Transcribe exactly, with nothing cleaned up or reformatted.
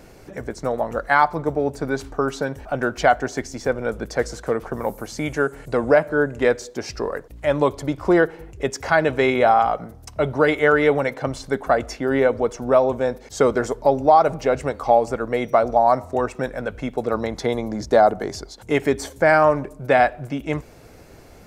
If it's no longer applicable to this person under Chapter sixty-seven of the Texas Code of Criminal Procedure, the record gets destroyed. And look, to be clear, it's kind of a um, a gray area when it comes to the criteria of what's relevant. So there's a lot of judgment calls that are made by law enforcement and the people that are maintaining these databases. If it's found that the information